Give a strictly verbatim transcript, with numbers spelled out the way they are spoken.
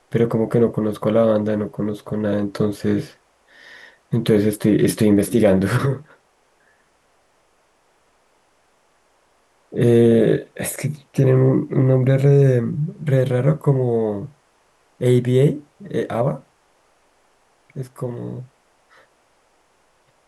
pero como que no conozco a la banda, no conozco nada, entonces, entonces estoy, estoy investigando. Eh, es que tienen un, un nombre re, re raro como A B A, eh, ABBA, es como...